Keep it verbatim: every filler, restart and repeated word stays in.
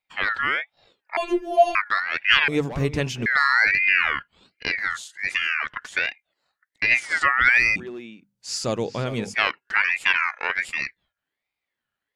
You ever pay attention to really subtle? I mean, it's not